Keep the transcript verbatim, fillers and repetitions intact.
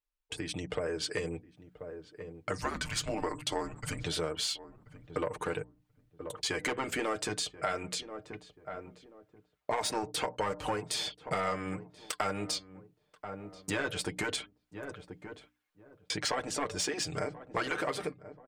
these new players in a relatively small amount of time, I think deserves a lot of credit. So yeah, good win for United, and Arsenal top by a point, um, and yeah, just a good, yeah, just a good. It's an exciting start to the season, man. Like you look at, I was looking,